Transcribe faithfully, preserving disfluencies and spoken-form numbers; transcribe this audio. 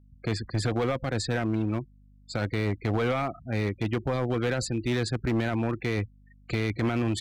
que, que se vuelva a parecer a mí, ¿no? O sea, que, que vuelva, eh, que yo pueda volver a sentir ese primer amor que, que, que me anunció